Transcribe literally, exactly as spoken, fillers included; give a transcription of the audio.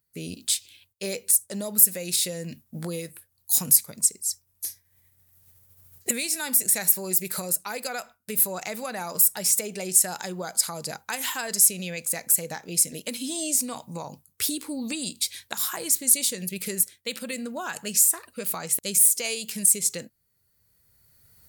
beach. It's an observation with consequences. The reason I'm successful is because I got up before everyone else. I stayed later. I worked harder. I heard a senior exec say that recently, and he's not wrong. People reach the highest positions because they put in the work. They sacrifice. They stay consistent.